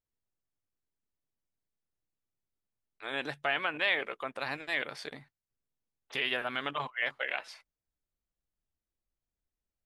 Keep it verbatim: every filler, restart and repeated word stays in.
El Spider-Man negro, con traje negro, sí. Sí, ya también me lo jugué, juegas.